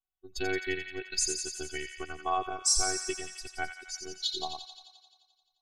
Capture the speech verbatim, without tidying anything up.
Interrogating witnesses of the rape when a mob outside began to practice lynch law.